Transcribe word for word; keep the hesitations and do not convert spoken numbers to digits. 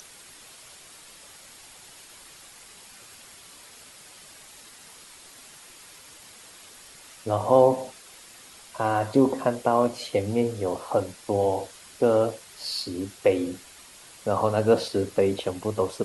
然后他就看到前面有很多个石碑，然后那个石碑全部都是